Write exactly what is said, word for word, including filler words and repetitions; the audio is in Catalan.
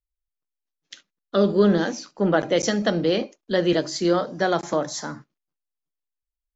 Algunes converteixen també la direcció de la força.